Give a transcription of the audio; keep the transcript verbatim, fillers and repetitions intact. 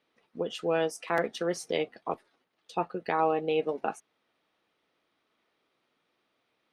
which was characteristic of Tokugawa naval vessels.